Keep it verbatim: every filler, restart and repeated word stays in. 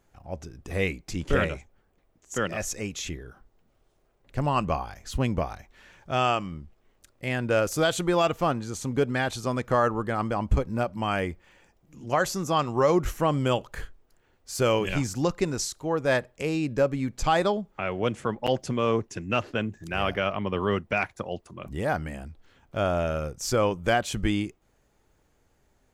I'll do, hey, T K. Fair enough. Fair enough. S H here. Come on by. Swing by. Um, and uh, so that should be a lot of fun. Just some good matches on the card. We're gonna. I'm, I'm putting up my Larson's on Road from Milk. So yeah. he's looking to score that A E W title. I went from Ultimo to nothing. And now yeah. I got, I'm on the road back to Ultimo. Yeah, man. Uh, so that should be